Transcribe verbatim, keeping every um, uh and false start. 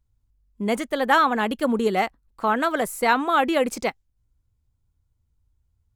நெஜத்துல தான் அவன அடிக்க முடியல, கனவுல செம்ம அடி அடிச்சுட்டேன்.